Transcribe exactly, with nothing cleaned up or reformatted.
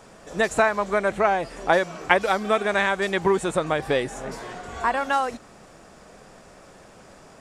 Next time I'm going to try, I, I, I'm not going to have any bruises on my face. I don't know.